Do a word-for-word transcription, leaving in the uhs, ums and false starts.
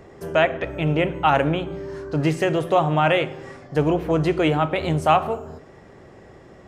respect Indian army, तो जिससे दोस्तों हमारे जगरू फौजी को यहाँ पे इंसाफ